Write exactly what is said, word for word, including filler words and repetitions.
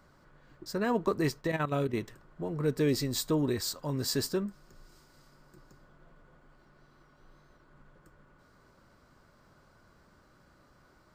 So now we've got this downloaded, what I'm going to do is install this on the system.